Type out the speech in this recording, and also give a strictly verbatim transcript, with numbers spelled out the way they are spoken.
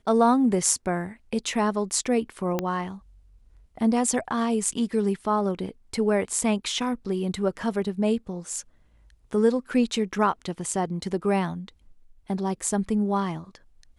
Along this spur, it traveled straight for a while, and as her eyes eagerly followed it to where it sank sharply into a covert of maples, the little creature dropped of a sudden to the ground, and like something wild,